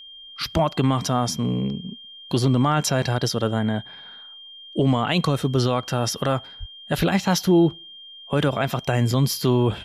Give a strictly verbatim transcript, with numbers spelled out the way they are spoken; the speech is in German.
Sport gemacht hast, eine gesunde Mahlzeit hattest oder deine Oma Einkäufe besorgt hast oder ja, vielleicht hast du heute auch einfach dein sonst so